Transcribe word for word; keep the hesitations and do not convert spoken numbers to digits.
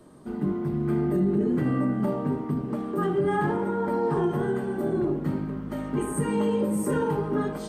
Of love, it says so much